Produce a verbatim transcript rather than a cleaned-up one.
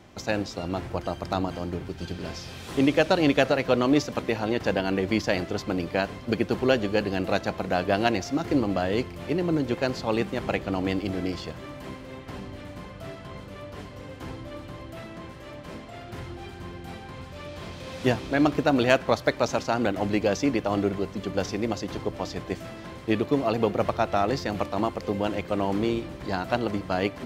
persen selama kuartal pertama tahun dua ribu tujuh belas. Indikator-indikator ekonomi seperti halnya cadangan devisa yang terus meningkat, begitu pula juga dengan neraca perdagangan yang semakin membaik, ini menunjukkan solidnya perekonomian Indonesia. Ya, memang kita melihat prospek pasar saham dan obligasi di tahun dua ribu tujuh belas ini masih cukup positif. Didukung oleh beberapa katalis, yang pertama pertumbuhan ekonomi yang akan lebih baik